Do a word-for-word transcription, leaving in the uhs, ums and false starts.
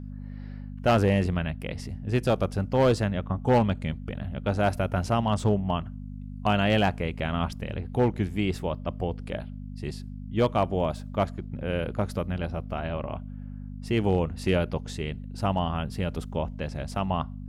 Tämä on se ensimmäinen keissi. Ja sitten sä otat sen toisen, joka on kolmekymppinen, joka säästää tämän saman summan aina eläkeikään asti, eli kolmekymmentäviisi vuotta putkeen. Siis joka vuosi kaksituhattaneljäsataa euroa sivuun sijoituksiin, samaan sijoituskohteeseen, sama